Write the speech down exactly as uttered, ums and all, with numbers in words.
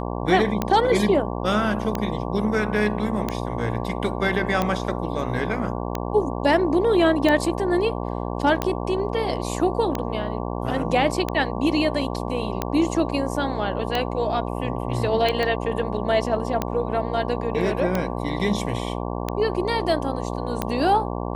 Böyle bir tanışıyor. Böyle, aa, çok ilginç. Bunu böyle duymamıştım böyle. TikTok böyle bir amaçla kullanılıyor öyle mi? Ben bunu yani gerçekten hani fark ettiğimde şok oldum yani. Hani gerçekten bir ya da iki değil. Birçok insan var. Özellikle o absürt işte olaylara çözüm bulmaya çalışan programlarda görüyorum. Evet evet, ilginçmiş. Diyor ki nereden tanıştınız diyor.